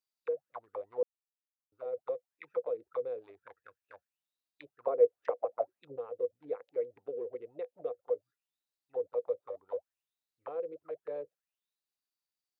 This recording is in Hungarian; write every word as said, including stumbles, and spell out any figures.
Húzza nyolc, zárta, és a kalitka mellé fektette. Itt van egy csapat az imádott diákjaidból, hogy ne unatkozz, mondta kacagva. Bármit megtelt,